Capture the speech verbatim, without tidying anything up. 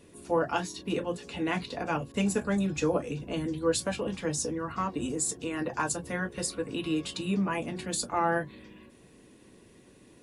for us to be able to connect about things that bring you joy and your special interests and your hobbies. And as a therapist with A D H D, my interests are